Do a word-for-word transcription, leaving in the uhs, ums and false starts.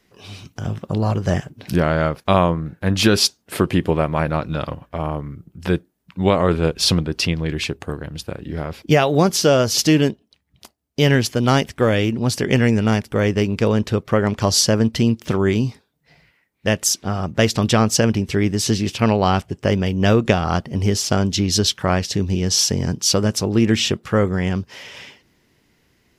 of a lot of that. Yeah, I have. Um, and just for people that might not know, um, the what are the some of the teen leadership programs that you have? Yeah, once a student enters the ninth grade, once they're entering the ninth grade, they can go into a program called seventeen three. That's uh, based on John seventeen three. This is eternal life, that they may know God and his Son, Jesus Christ, whom he has sent. So that's a leadership program.